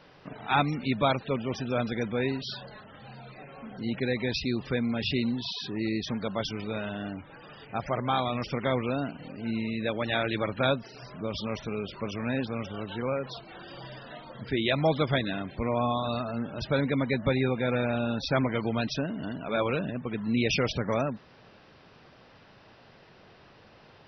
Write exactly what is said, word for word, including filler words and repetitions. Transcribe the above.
amb i per tots els ciutadans d'aquest país, i crec que si ho fem així i som capaços d'afermar la nostra causa i de guanyar la llibertat dels nostres presoners, dels nostres exiliats, en fi, hi ha molta feina, però esperem que en aquest període que ara sembla que comença, eh, a veure, eh, perquè ni això està clar,